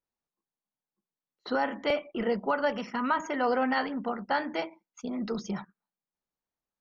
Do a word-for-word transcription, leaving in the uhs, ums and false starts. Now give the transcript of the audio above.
Suerte y recuerda que jamás se logró nada importante sin entusiasmo.